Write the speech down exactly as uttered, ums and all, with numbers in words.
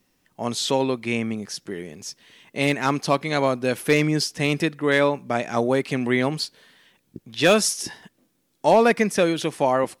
on solo gaming experience. And I'm talking about the famous Tainted Grail by Awakened Realms. Just all I can tell you so far, of